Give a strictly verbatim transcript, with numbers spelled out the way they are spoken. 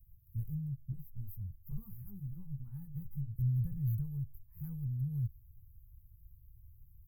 لانه مش بيصلي. فراح حاول يقعد معاه، لكن المدرس دوت حاول ان هو